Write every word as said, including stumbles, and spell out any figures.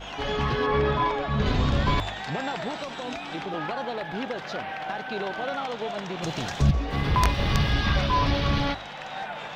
మొన్న భూకంపం, ఇప్పుడు వరదల భీభత్సం. టర్కీలో పద్నాలుగు మంది మృతి.